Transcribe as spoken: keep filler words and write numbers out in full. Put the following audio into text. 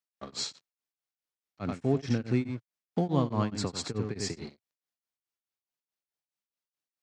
Unfortunately, all our lines are still busy.